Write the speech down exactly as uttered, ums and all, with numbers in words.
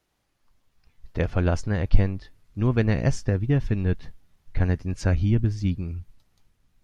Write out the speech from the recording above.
Der Verlassene erkennt, nur wenn er Esther wiederfindet, kann er den Zahir besiegen.